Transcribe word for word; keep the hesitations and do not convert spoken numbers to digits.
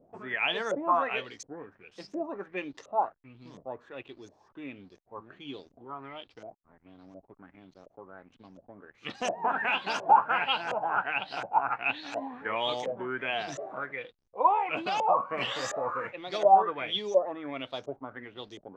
I never thought like I would explore fish. It feels like it's been cut, mm-hmm. like like it was skinned or peeled. You're on the right track. All right, man, I want to put my hands out, pull back, and smell my fingers. Don't okay. do that. Okay. Oh no! Am I Go all the way. You or anyone if I push my fingers real deep in the